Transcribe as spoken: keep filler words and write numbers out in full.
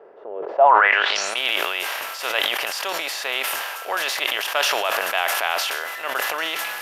accelerator immediately so that you can still be safe or just get your special weapon back faster. Number three,